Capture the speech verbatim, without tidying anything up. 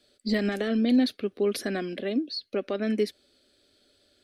Generalment es propulsen amb rems, però poden disposar